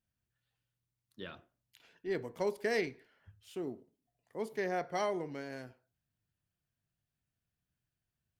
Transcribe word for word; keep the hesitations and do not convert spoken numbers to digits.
Yeah. Yeah, but Coach K, shoot, Coach K had power, man.